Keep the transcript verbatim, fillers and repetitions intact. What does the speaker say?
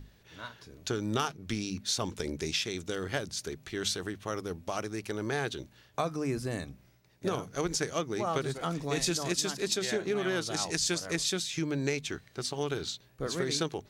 Not to. To not be something. They shave their heads. They pierce every part of their body they can imagine. Ugly is in. No, know? I wouldn't say ugly, well, but just it, it's just, no, it's just, it's just, yeah, you know what it is. It's, it's just, it's just human nature. That's all it is. But it's really, very simple.